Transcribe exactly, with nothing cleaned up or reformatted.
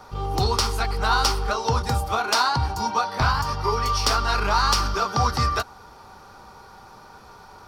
Вот из окна в колодец двора глубока кроличья нора доводит до...